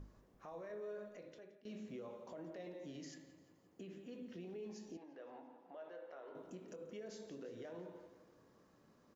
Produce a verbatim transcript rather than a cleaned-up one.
However attractive your content is, if it remains in the mother tongue, it appeals to the young